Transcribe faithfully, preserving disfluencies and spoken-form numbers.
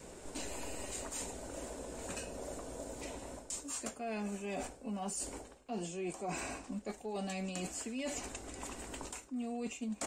Вот такая уже у нас аджика. Вот такого она имеет цвет. Не очень